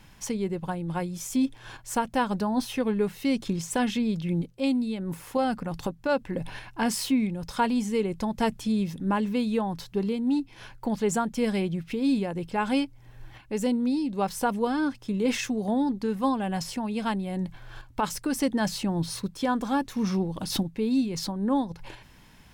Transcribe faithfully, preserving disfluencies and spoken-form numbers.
Seyed Ebrahim Raïssi, s'attardant sur le fait qu'il s'agit d'une énième fois que notre peuple a su neutraliser les tentatives malveillantes de l'ennemi contre les intérêts du pays, a déclaré « Les ennemis doivent savoir qu'ils échoueront devant la nation iranienne parce que cette nation soutiendra toujours son pays et son ordre.